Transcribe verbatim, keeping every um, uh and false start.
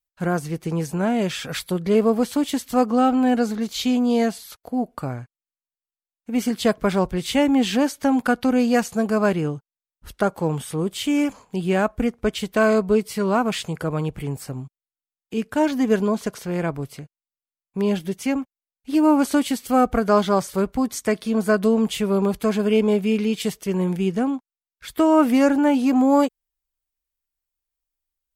Разве ты не знаешь, что для его высочества главное развлечение — скука? Весельчак пожал плечами жестом, который ясно говорил: в таком случае я предпочитаю быть лавошником, а не принцем. И каждый вернулся к своей работе. Между тем, его высочество продолжал свой путь с таким задумчивым и в то же время величественным видом, что, верно, ему